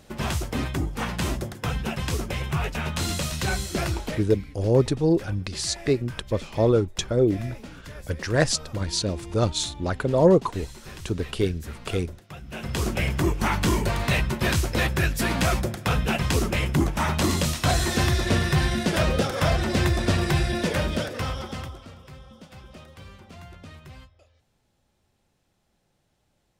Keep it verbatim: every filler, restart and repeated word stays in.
With an audible and distinct but hollow tone, addressed myself thus like an oracle to the King of Kings.